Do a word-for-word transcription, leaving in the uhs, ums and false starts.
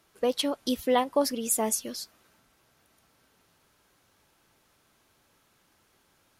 Pecho y flancos grisáceos.